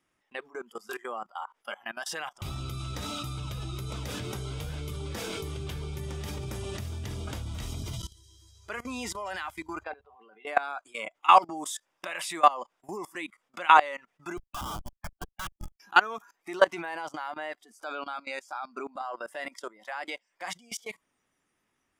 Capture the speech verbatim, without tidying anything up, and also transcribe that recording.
Nebudem to zdržovat a vrhneme se na to. První zvolená figurka do tohohle videa je Albus Percival Wulfric Brian Brumbál. Ano, tyhle ty jména známe, představil nám je sám Brumbál ve Fénixově řádě. Každý z těch